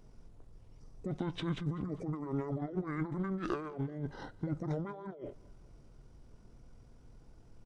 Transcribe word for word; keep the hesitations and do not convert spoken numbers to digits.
กูจะใช้ชีวิตอยู่คนเดียวยังไงบนโลกนี้โดยที่ไม่มีแอร์มึงมึงกูทำไม่ได้หรอก